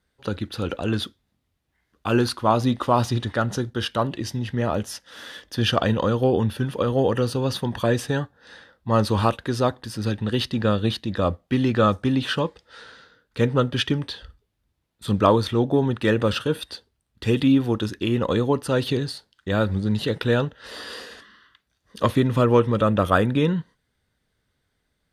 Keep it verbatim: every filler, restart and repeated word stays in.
Da gibt es halt alles, alles quasi, quasi, der ganze Bestand ist nicht mehr als zwischen ein Euro und fünf Euro oder sowas vom Preis her. Mal so hart gesagt, das ist halt ein richtiger, richtiger, billiger Billigshop. Kennt man bestimmt. So ein blaues Logo mit gelber Schrift. Teddy, wo das eh ein Euro-Zeichen ist. Ja, das muss ich nicht erklären. Auf jeden Fall wollten wir dann da reingehen.